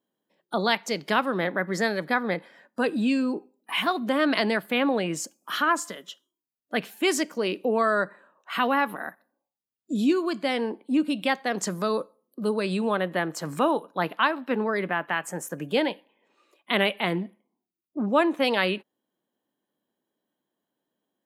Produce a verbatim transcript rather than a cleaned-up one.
elected government, representative government, but you held them and their families hostage, like physically or however. You would then, you could get them to vote the way you wanted them to vote. Like, I've been worried about that since the beginning. And I, and one thing I,